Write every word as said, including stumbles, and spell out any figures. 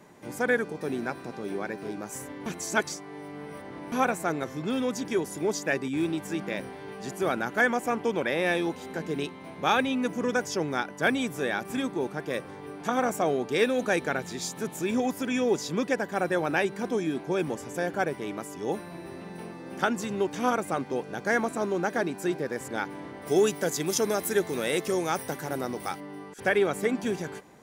干されることになったと言われています。パチサチ。田原さんが不遇の時期を過ごした理由について、実は中山さんとの恋愛をきっかけにバーニングプロダクションがジャニーズへ圧力をかけ、田原さんを芸能界から実質追放するよう仕向けたからではないかという声もささやかれていますよ。肝心の田原さんと中山さんの仲についてですが、こういった事務所の圧力の影響があったからなのか、ふたりはせんきゅうひゃく